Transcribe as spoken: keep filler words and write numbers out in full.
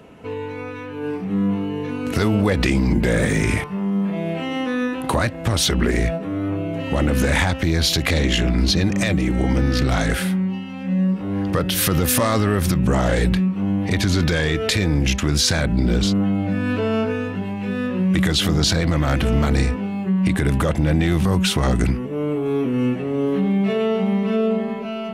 The wedding day. Quite possibly one of the happiest occasions in any woman's life. But for the father of the bride, it is a day tinged with sadness. Because for the same amount of money, he could have gotten a new Volkswagen.